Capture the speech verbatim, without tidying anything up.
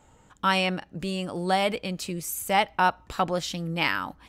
I am being led into set up publishing now.